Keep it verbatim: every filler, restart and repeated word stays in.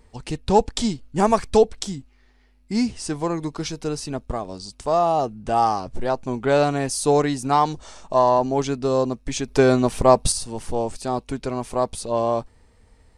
Окей, топки! Нямах топки! И се върнах до къщата да си направя. Затова, да, приятно гледане, сори, знам. А, може да напишете на Fraps в официалната Twitter на Fraps. А,